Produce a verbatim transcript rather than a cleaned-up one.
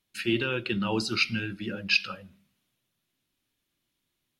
Feder genauso schnell wie ein Stein.